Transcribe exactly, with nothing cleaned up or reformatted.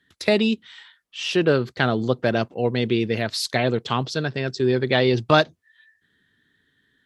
Teddy. Should have kind of looked that up, or maybe they have Skylar Thompson. I think that's who the other guy is, but